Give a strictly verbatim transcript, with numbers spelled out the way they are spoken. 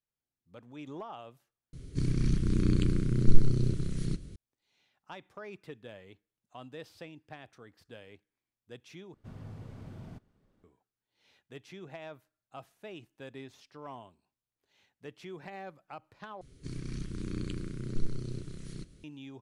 but we love. I pray today, on this Saint Patrick's Day, that you, that you have a faith that is strong, that you have a power in you